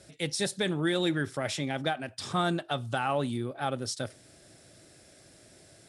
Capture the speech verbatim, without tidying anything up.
It's just been really refreshing. I've gotten a ton of value out of this stuff.